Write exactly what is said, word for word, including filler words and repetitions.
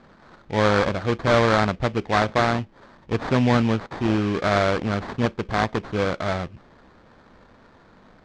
or at a hotel or on a public Wi-Fi, if someone was to uh, you know, snip the packets uh, uh,